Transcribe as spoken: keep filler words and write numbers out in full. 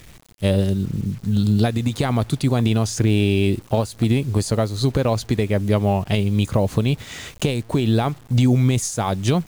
Eh, la dedichiamo a tutti quanti i nostri ospiti, in questo caso super ospite che abbiamo ai microfoni, che è quella di un messaggio